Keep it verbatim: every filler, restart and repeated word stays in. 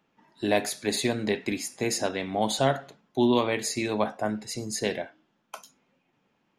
La expresión de tristeza de Mozart pudo haber sido bastante sincera.